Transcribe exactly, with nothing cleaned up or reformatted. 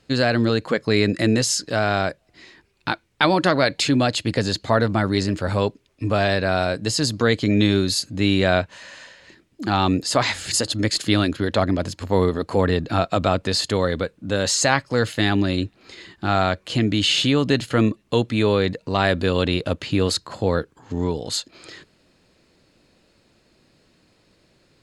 news item really quickly, and, and this, uh, I, I won't talk about it too much because it's part of my reason for hope, but uh, this is breaking news. The uh, um, so I have such mixed feelings. We were talking about this before we recorded uh, about this story, but the Sackler family uh, can be shielded from opioid liability, appeals court rules.